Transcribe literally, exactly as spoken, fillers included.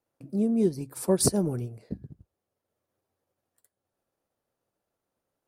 New music for summoning